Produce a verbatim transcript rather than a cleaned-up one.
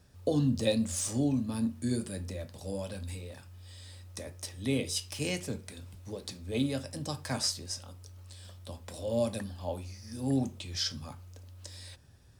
Und dann fuhr man über der Brodem her. Dat leeg ketelke wordt weer in der kast gezet. Der Brodem hou goed geschmackt.